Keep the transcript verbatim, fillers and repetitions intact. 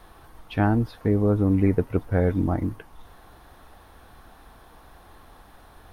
Chance favours only the prepared mind.